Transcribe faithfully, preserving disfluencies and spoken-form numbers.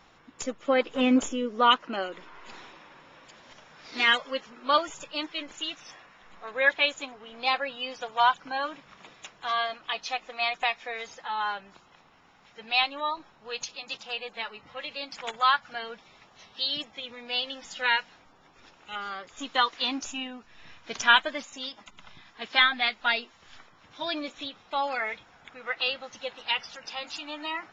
to put into lock mode. Now, with most infant seats or rear facing, we never use a lock mode. Um, I checked the manufacturer's um, the manual, which indicated that we put it into a lock mode, feed the remaining strap uh, seatbelt into the top of the seat. I found that by pulling the seat forward, we were able to get the extra tension in there.